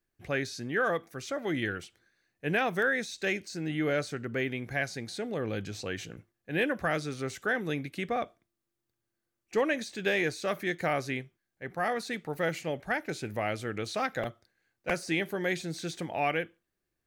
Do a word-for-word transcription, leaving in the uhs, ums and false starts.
place in Europe for several years, and now various states in the U S are debating passing similar legislation, and enterprises are scrambling to keep up. Joining us today is Safia Kazi, a privacy professional practice advisor to S A C A, that's the Information System Audit